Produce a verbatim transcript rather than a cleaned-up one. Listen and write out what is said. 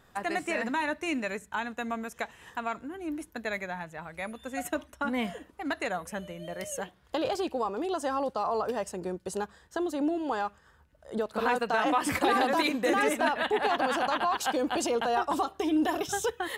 Sitten mä tiedän, että mä en ole Tinderissä aina, mutta en mä myöskään... Hän vaan, no niin, mistä mä tiedän, ketä hän siellä hakee, mutta siis ottaa... Ne. En mä tiedä, onko hän Tinderissä. Eli esikuvaamme, millaisia halutaan olla yhdeksänkymppisenä? Semmosia mummoja, jotka näyttää, näyttää pukeutumiseltaan kaksikymppisiltä ja ovat Tinderissä.